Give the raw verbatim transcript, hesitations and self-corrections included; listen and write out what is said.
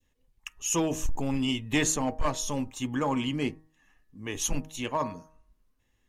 Sauf qu'on n'y descend pas son petit blanc limé, mais son petit rhum.